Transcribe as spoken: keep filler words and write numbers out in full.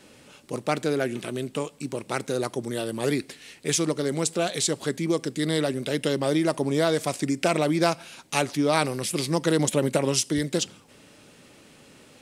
por parte del Ayuntamiento y por parte de la Comunidad de Madrid. Eso es lo que demuestra ese objetivo que tiene el Ayuntamiento de Madrid, la Comunidad, de facilitar la vida al ciudadano. Nosotros no queremos tramitar dos expedientes,